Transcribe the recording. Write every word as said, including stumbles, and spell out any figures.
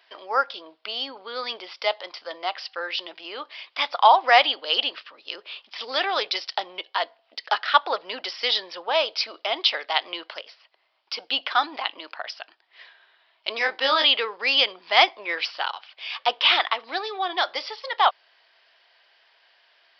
working, be willing to step into the next version of you that's already waiting for you. It's literally just a, a, a couple of new decisions away to enter that new place, to become that new person. And your ability to reinvent yourself. Again, I really want to know, this isn't about